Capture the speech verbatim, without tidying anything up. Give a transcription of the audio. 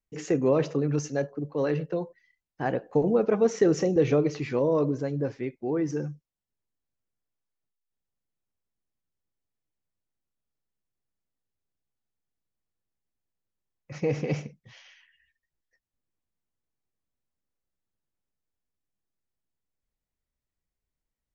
que você gosta, eu lembro você na época do colégio, então, cara, como é pra você? Você ainda joga esses jogos, ainda vê coisa?